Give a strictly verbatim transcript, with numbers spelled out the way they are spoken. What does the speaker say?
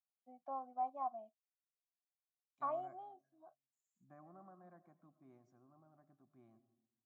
de todo y vaya a ver. Ahí Ahora, mismo, de una manera que tú pienses, de una manera que tú pienses,